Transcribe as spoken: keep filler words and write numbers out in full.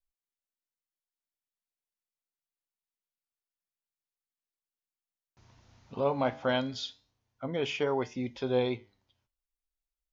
Hello my friends, I'm going to share with you today